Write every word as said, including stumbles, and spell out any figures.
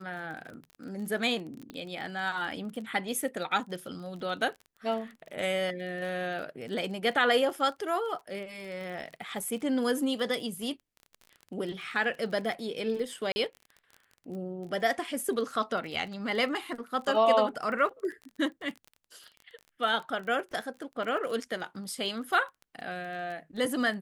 من زمان، يعني أنا يمكن حديثة العهد في الموضوع ده. اه آه، لأن جت عليا فترة آه، حسيت إن وزني بدأ يزيد والحرق بدأ يقل شوية، وبدأت أحس بالخطر، يعني ملامح الخطر كده اه بتقرب. فقررت، أخدت القرار، قلت لا مش هينفع، آه لازم